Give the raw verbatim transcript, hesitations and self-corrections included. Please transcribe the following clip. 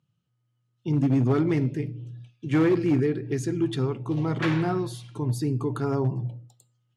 Individualmente, Joe Líder es el luchador con más reinados, con cinco cada uno.